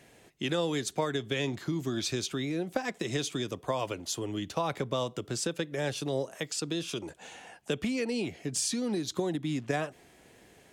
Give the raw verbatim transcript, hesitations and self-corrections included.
You know, it's part of Vancouver's history, in fact, the history of the province, when we talk about the Pacific National Exhibition. The P N E, it soon is going to be that